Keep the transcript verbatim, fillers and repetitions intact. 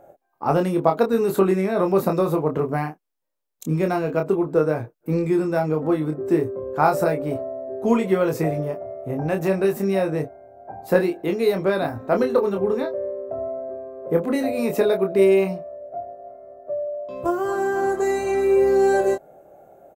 அதை நீங்கள் பக்கத்துல இருந்து சொல்லியிருந்தீங்கன்னா ரொம்ப சந்தோஷப்பட்டிருப்பேன். இங்கே நாங்கள் கற்றுக் கொடுத்ததை இங்கிருந்து அங்கே போய் விற்று காசாக்கி கூலிக்கு வேலை செய்கிறீங்க. என்ன ஜென்ரேஷனியா அது? சரி, எங்கே என் பேரன் தமிழ்கிட்ட கொஞ்சம் கொடுங்க. எப்படி இருக்கீங்க செல்லக்குட்டி?